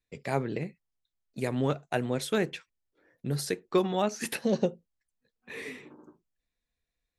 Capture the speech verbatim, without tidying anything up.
impecable y almuerzo hecho. No sé cómo hace todo.